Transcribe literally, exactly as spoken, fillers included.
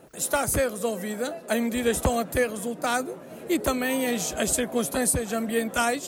Está a ser resolvida, as medidas estão a ter resultado e também as, as circunstâncias ambientais